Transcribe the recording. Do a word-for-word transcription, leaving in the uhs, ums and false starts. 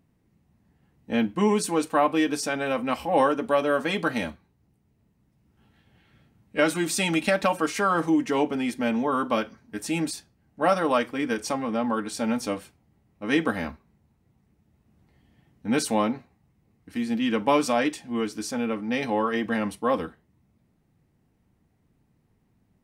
And Buz was probably a descendant of Nahor, the brother of Abraham. As we've seen, we can't tell for sure who Job and these men were, but it seems rather likely that some of them are descendants of, of Abraham. And this one, if he's indeed a Buzite, who is descendant of Nahor, Abraham's brother.